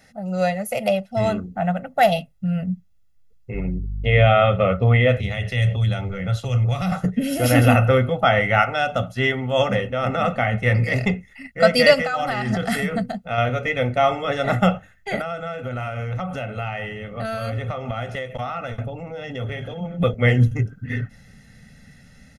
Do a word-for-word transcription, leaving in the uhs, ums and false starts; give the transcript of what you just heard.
và người nó sẽ đẹp hơn Ừ. và nó vẫn khỏe. Ừ. Ừ. Như ờ, vợ tôi á thì hay chê tôi là người nó suôn quá cho nên là tôi cũng phải gắng ờ, tập gym vô để cho nó cải thiện cái Có cái tí cái đường cái cong body chút à? xíu. Ờ, có tí đường cong cho nó cho nó, nó gọi là hấp dẫn lại vợ, vợ, Ừ. chứ không bà ấy chê quá này cũng nhiều khi cũng bực mình.